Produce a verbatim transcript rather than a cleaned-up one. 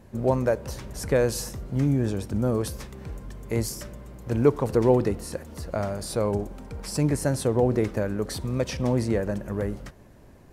One that scares new users the most is the look of the raw data set. Uh, so single sensor raw data looks much noisier than array.